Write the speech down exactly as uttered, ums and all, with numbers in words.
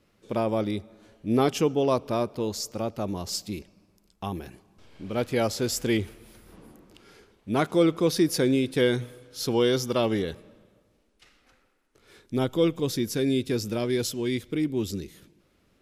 správali, na čo bola táto strata masti. Amen. Bratia a sestry, nakoľko si ceníte svoje zdravie? Nakoľko si ceníte zdravie svojich príbuzných?